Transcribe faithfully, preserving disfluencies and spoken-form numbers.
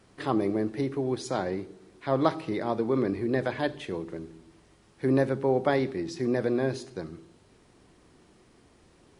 coming when people will say, how lucky are the women who never had children, who never bore babies, who never nursed them.